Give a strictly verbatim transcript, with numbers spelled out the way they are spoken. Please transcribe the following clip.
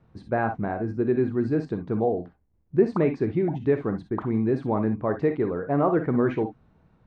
This bath mat is that it is resistant to mold. This makes a huge difference between this one in particular and other commercial